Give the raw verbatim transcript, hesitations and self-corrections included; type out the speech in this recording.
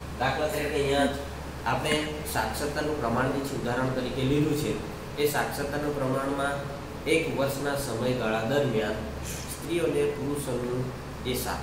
દાખલા તરીકે અહીંયા આપણે સાક્ષરતાનું પ્રમાણ જે છે ઉદાહરણ તરીકે લીધું છે એ સાક્ષરતાના પ્રમાણમાં એક વર્ષના સમયગાળા દરમિયાન સ્ત્રીઓ અને પુરુષોનું જે